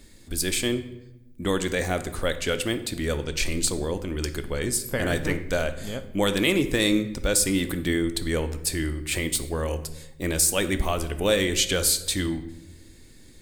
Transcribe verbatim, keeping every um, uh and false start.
position, nor do they have the correct judgment to be able to change the world in really good ways. Fair. And I think that yep. more than anything, the best thing you can do to be able to change the world in a slightly positive way is just to